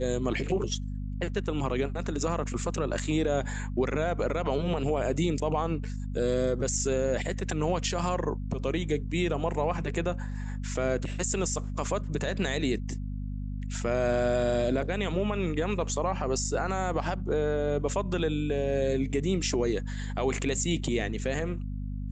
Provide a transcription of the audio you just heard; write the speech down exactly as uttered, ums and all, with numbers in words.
ملحوظ. حته المهرجانات اللي ظهرت في الفتره الاخيره والراب الراب عموما هو قديم طبعا، بس حته ان هو اتشهر بطريقه كبيره مره واحده كده، فتحس ان الثقافات بتاعتنا عليت. فالاغاني عموما جامده بصراحه، بس انا بحب بفضل القديم شويه او الكلاسيكي يعني، فاهم؟